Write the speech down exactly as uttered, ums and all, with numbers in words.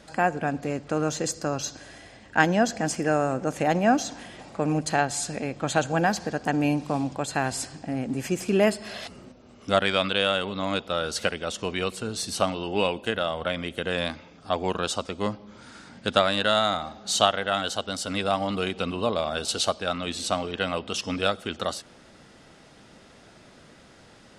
Durante todos estos años, que han sido doce años, con muchas eh, cosas buenas, pero también con cosas eh, difíciles. Garrido Andrea, egun on eta eskerrik asko bihotzez, izango dugu aukera oraindik ere agur esateko. Eta gainera, sarreran esaten zenidan ondo egiten dudala, ez esatean noiz izango diren hauteskundeak filtrazio.